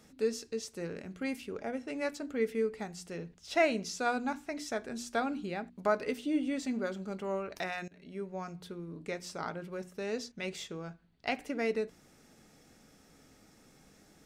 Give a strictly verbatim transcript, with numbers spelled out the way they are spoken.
This is still in preview. Everything that's in preview can still change, so nothing's set in stone here. But if you're using version control and you want to get started with this, make sure activate it.